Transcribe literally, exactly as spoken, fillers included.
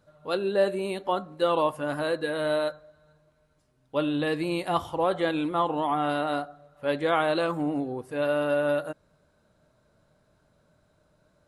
والذي قدر فهدى والذي أخرج المرعى فجعله غثاء